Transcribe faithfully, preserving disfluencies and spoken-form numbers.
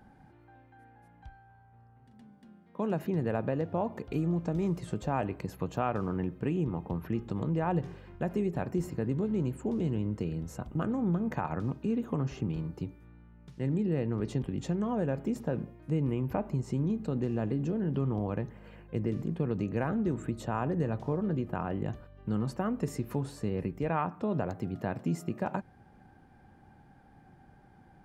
Con la fine della Belle Époque e i mutamenti sociali che sfociarono nel primo conflitto mondiale, l'attività artistica di Boldrini fu meno intensa, ma non mancarono i riconoscimenti. Nel millenovecentodiciannove l'artista venne infatti insignito della Legione d'Onore e del titolo di Grande Ufficiale della Corona d'Italia, nonostante si fosse ritirato dall'attività artistica a